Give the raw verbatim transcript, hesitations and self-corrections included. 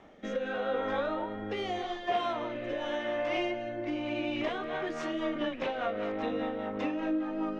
The opposite of love to do.